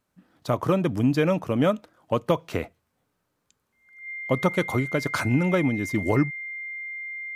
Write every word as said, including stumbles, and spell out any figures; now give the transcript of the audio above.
자, 그런데 문제는 그러면 어떻게 어떻게 거기까지 갔는가의 문제에서 월